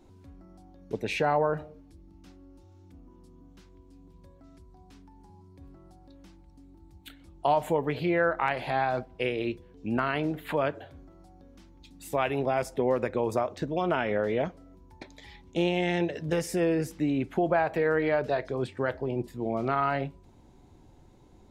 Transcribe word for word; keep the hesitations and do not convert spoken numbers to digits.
with a shower. Off over here, I have a nine foot sliding glass door that goes out to the lanai area. And this is the pool bath area that goes directly into the lanai.